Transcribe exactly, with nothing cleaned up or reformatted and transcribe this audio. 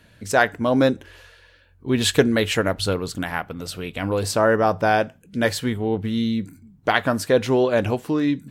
exact moment. We just couldn't make sure an episode was going to happen this week. I'm really sorry about that. Next week we'll be back on schedule and hopefully